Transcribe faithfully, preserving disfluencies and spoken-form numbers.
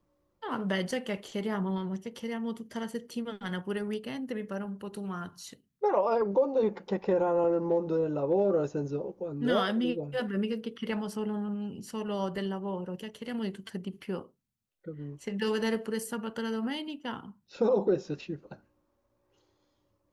No, vabbè, già chiacchieriamo, ma chiacchieriamo tutta la settimana, pure il weekend mi pare un po' too much. Però è un conto di chiacchierare nel mondo del lavoro, nel senso quando... No, e mica, quando- vabbè, mica chiacchieriamo solo, solo del lavoro, chiacchieriamo di tutto e di più. capito? Se devo vedere pure sabato e la domenica, Solo questo ci fa.